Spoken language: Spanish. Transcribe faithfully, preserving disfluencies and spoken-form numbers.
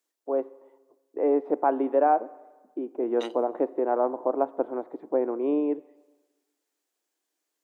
pues eh, sepan liderar y que ellos puedan gestionar a lo mejor las personas que se pueden unir.